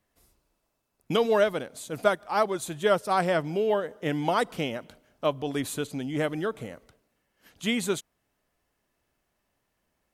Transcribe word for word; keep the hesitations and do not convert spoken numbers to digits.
No more evidence. In fact, I would suggest I have more in my camp of belief system than you have in your camp. Jesus